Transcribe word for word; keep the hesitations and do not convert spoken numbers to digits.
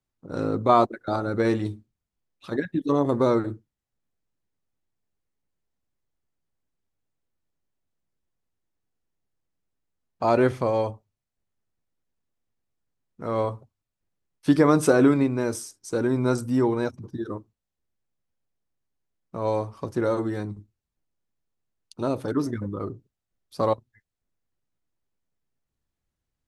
آه، بعدك على بالي. الحاجات دي بصراحة بحبها أوي. عارفها اه. اه، في كمان سألوني الناس سألوني الناس دي أغنية خطيرة. اه خطيرة أوي يعني. لا، فيروز جامدة أوي بصراحة.